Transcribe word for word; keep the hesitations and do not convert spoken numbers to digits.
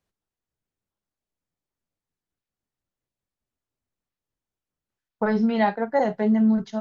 Pues mira, creo que depende mucho